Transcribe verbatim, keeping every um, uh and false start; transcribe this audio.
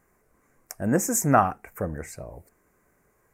And this is not from yourselves.